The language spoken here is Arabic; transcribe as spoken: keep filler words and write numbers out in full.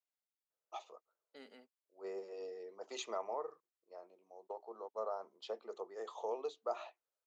تحفة. إمم، إمم. وما فيش معمار، يعني الموضوع كُلّه عبارة عن شكل طبيعي خالص بَحت.